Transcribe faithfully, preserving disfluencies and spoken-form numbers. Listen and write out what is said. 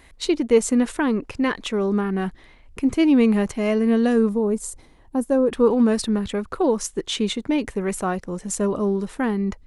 She did this in a frank, natural manner, continuing her tale in a low voice, as though it were almost a matter of course that she should make the recital to so old a friend.